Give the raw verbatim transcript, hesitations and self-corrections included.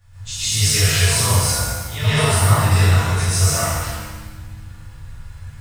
Не свежее солнце не узнал, где находится завтра.